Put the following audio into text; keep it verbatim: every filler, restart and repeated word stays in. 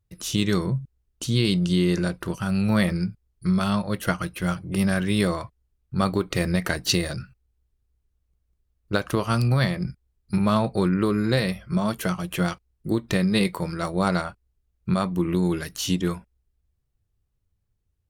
Cido tye i dye latuk angwen ma ocwak ocwak gin aryo ma gutene kacel. Latuk angwen ma olule ma ocwak ocwak gutene i kom lawala ma bulu lacido.